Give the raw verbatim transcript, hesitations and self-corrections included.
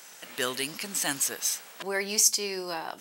Building consensus. We're used to uh,